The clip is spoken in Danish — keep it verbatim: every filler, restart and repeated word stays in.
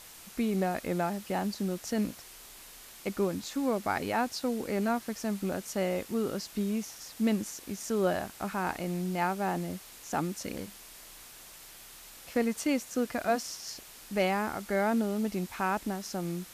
biler eller have fjernsynet tændt, at gå en tur, bare jer to, eller for eksempel at tage ud og spise, mens I sidder og har en nærværende samtale. Kvalitetstid kan også være at gøre noget med din partner, som